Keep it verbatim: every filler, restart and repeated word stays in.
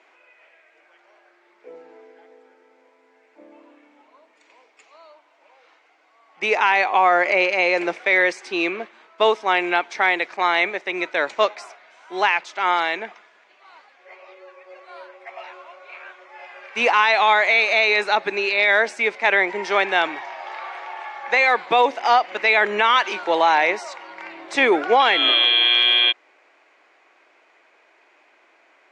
The I R A A and the Ferris team both lining up trying to climb if they can get their hooks latched on. The I R A A is up in the air. See if Kettering can join them. They are both up, but they are not equalized. Two, one.